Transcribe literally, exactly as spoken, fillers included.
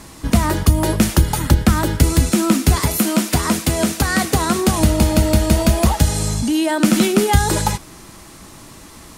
Diam-diam